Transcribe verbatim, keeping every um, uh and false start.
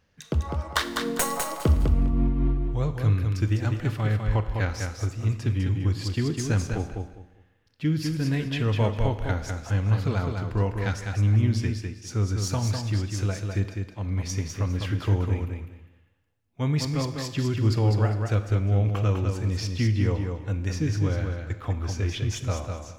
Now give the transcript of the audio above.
Welcome, Welcome to the to Amplifier, the Amplifier podcast, podcast of the interview, interview with Stuart, Stuart Semple. Semple. Due to the nature of our podcast, I am not allowed to broadcast any music, so the songs Stuart selected are missing from this recording. When we spoke, Stuart was all wrapped up in warm clothes in his studio, and this is where the conversation starts.